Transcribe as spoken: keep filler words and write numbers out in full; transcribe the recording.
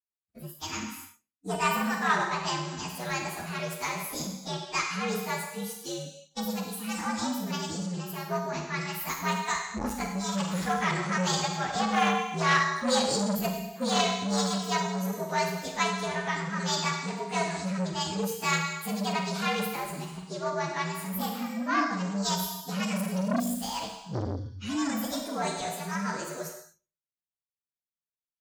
Ja tässä on kallopäteeminen, sulla on tässä Harry Stylesin, että Harry Styles pystyy, esimerkiksi hän on ensimmäinen ihminen siellä Vogueen kannessa, vaikka mustat miehet on rokannut hameita forever, ja queer ihmiset, queer miehet ja sukupuoliset ja kaikki on rokannut hameita ja pukeutunut ihan miten ylistää. Se mikä takia Harry Styles on yhtäkkiä Vogueen kannessa on se, että hän on valkoinen mies ja hän on sellainen mysteeri. Hänellä on se etuoikeus ja mahdollisuus